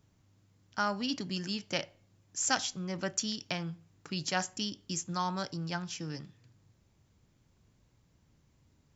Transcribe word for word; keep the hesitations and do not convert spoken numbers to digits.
are we to believe that such naivety and prejudice is normal in young children